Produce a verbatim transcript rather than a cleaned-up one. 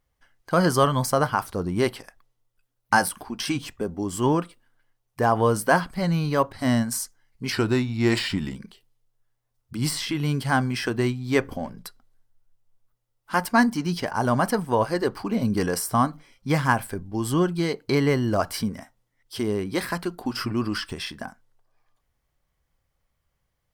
تا هزار و نهصد و هفتاد و یک. از کوچیک به بزرگ دوازده پنی یا پنس می شده یه شیلینگ. بیست شیلینگ هم می شده یه پوند. حتما دیدی که علامت واحد پول انگلستان یه حرف بزرگ ال لاتینه که یه خط کوچولو روش کشیدن.